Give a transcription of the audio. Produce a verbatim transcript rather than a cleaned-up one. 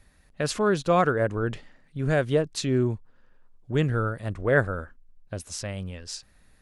As for his daughter, Edward, you have yet to win her and wear her, as the saying is.